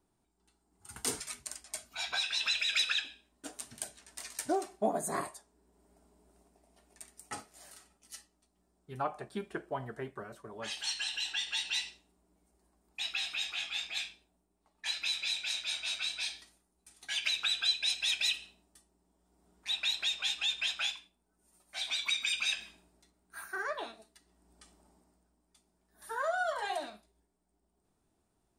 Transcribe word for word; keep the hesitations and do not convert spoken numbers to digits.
What was that? You knocked a Q-tip on your paper, that's what it was.